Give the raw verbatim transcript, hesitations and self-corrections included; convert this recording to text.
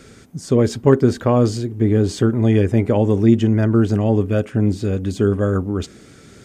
So I support this cause because certainly I think all the Legion members and all the veterans uh, deserve our respect.